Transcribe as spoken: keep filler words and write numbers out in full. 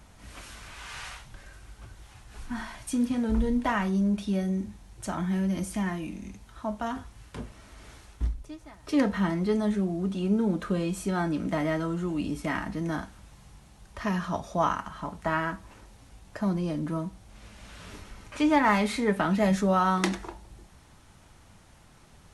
唉，今天伦敦大阴天，早上还有点下雨，好吧。接下来这个盘真的是无敌怒推，希望你们大家都入一下，真的太好画好搭。看我的眼妆。接下来是防晒霜。